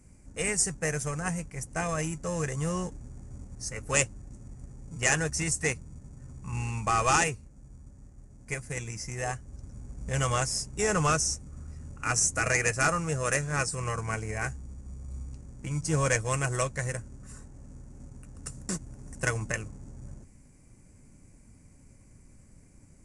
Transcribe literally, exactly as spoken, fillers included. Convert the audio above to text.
ese personaje que estaba ahí todo greñudo se fue. Ya no existe. Bye bye. Qué felicidad. Y nomás, y nomás. Hasta regresaron mis orejas a su normalidad. Pinches orejonas locas era. Trago un pelo.